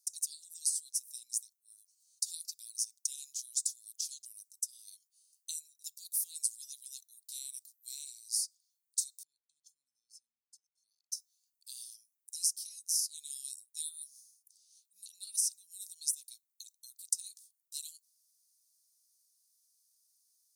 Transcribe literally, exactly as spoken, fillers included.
it's all those sorts of things that were talked about as like dangers to our children at the time. And the book finds really, really organic ways to put each one of those into the plot. Um, these kids, you know, they're n- not a single one of them is like a, an archetype. They don't